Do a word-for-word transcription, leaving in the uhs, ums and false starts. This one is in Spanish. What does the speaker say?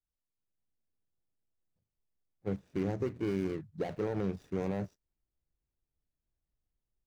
Pues fíjate que ya que lo mencionas,